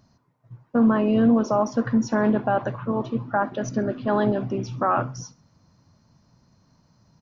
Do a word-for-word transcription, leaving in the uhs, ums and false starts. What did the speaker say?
Humayun was also concerned about the cruelty practiced in the killing of these frogs.